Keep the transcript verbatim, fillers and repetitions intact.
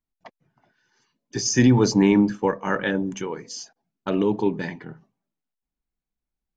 The city was named for R. M. Joyce, a local banker.